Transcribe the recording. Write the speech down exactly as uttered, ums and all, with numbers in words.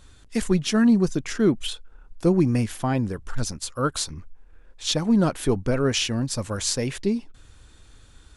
If we journey with the troops, though we may find their presence irksome, shall we not feel better assurance of our safety?